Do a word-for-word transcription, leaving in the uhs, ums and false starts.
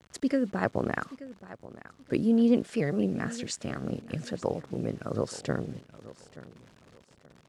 Speak of the Bible now. Speak of the Bible now. But you needn't fear me, Master Stanley, answered the old woman a little sternly.